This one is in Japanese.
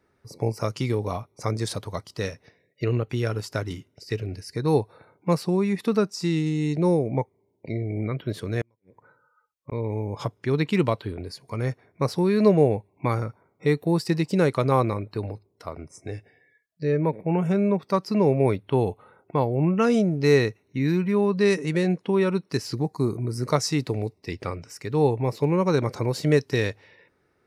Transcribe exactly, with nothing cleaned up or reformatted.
スポンサー企業がさんじゅっしゃとか来ていろんな ピーアール したりしてるんですけど、まあそういう人たちの、まあ、うん、なんて言うんでしょうね、うん、発表できる場というんでしょうかね。まあそういうのも、まあ並行してできないかななんて思ったんですね。で、まあこの辺のふたつの思いと、まあオンラインで有料でイベントをやるってすごく難しいと思っていたんですけど、まあその中でまあ楽しめて、